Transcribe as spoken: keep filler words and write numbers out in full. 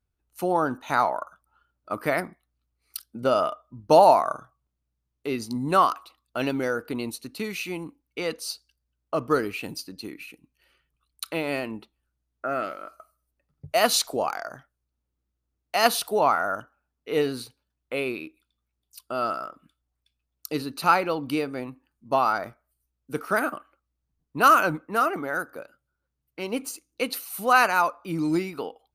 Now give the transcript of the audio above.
foreign power, okay? The bar is not an American institution. It's a British institution. And uh, Esquire, Esquire is a uh, is a title given by the Crown, not not America, and it's it's flat out illegal